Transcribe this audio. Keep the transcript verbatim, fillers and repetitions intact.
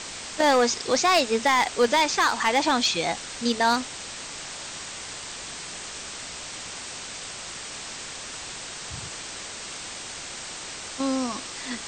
对我，我现在已经在，我在上，我还在上学。你呢？嗯，